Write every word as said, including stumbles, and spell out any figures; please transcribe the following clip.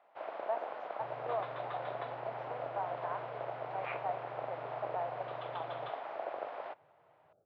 Das ist absurd, erzählbare Nachrichten bei Zeiten der Mitarbeiter des Parlaments.